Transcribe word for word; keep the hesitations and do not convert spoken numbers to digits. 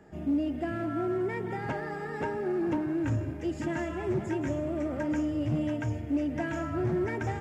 निगाहून इशाऱ्यांची बोली, निगाहून